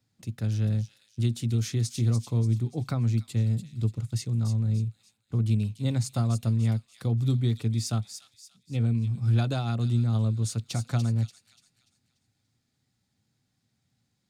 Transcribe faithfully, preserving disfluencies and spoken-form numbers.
týka, že deti do šiestich rokov idú okamžite do profesionálnej rodiny. Nenastáva tam nejaké obdobie, kedy sa, neviem, hľadá rodina, alebo sa čaká na nejaké...